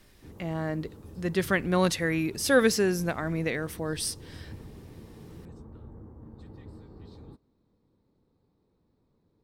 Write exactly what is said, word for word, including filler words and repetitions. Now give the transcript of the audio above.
And the different military services, the Army, the Air Force.